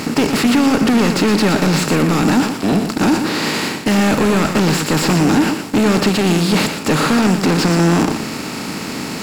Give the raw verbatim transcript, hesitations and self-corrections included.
Det, för jag, du vet ju att jag älskar att bada. Mm. Ja. Eh, och jag älskar sommar. Jag tycker det är jätteskönt liksom,